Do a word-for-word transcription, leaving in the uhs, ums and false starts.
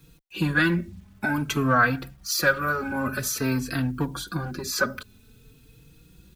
He went on to write several more essays and books on this subject.